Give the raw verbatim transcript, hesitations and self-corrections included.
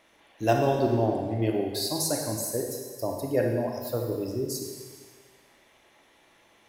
L'amendement numéro cent cinquante-sept tend également à favoriser ce point.